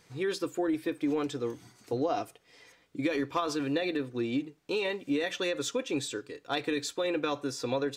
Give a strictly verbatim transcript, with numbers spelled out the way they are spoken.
Here's the forty fifty-one to the, the left. You got your positive and negative lead, and you actually have a switching circuit. I could explain about this some other